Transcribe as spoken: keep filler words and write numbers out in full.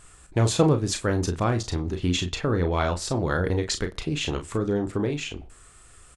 Now some of his friends advised him that he should tarry a while somewhere in expectation of further information.